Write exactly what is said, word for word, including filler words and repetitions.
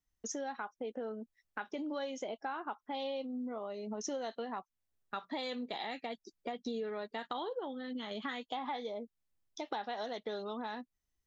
xưa học thì thường học chính quy sẽ có học thêm, rồi hồi xưa là tôi học học thêm cả cả cả chiều rồi cả tối luôn á, ngày hai ca vậy. Chắc bà phải ở lại trường luôn hả?